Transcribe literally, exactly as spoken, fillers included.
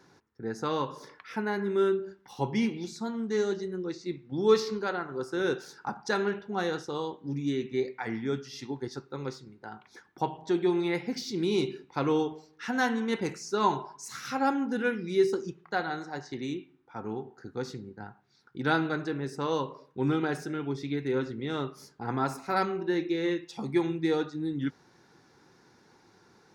그래서 하나님은 법이 우선되어지는 것이 무엇인가라는 것을 앞장을 통하여서 우리에게 알려주시고 계셨던 것입니다. 법 적용의 핵심이 바로 하나님의 백성, 사람들을 위해서 있다는 사실이 바로 그것입니다. 이러한 관점에서 오늘 말씀을 보시게 되어지면 아마 사람들에게 적용되어지는 율법